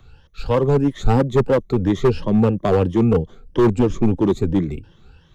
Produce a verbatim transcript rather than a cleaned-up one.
সর্বাধিক সাহায্যপ্রাপ্ত দেশের সম্মান পাওয়ার জন্য তোড়জোড় শুরু করেছে দিল্লি।